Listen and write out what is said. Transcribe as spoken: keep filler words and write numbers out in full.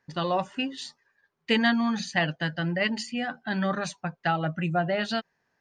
de l'Office tenen una certa tendència a no respectar la privadesa